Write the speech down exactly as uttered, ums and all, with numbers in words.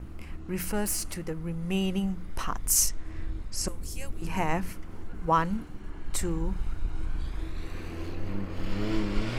refers to the remaining parts. So here we have one, two,